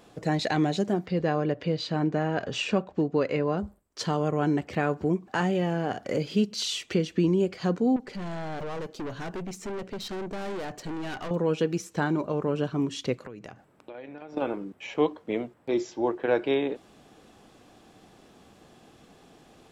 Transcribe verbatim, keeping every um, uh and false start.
تانش ئاماژەتان پێداوە لە پێشاندا شۆک بوو بۆ ئێوە چاوەڕوان نەکراو بوو ئایا هیچ پێشبینیەک هەبوو کە هەواڵێکی وەها ببیستن لە پێشاندا یا تەنیا ئەو ڕۆژە بیستان و ئەو ڕۆژە هەموو شتێک ڕوویدا؟ وڵای نازانم شۆک بیم پێیس وەرکەرەکەی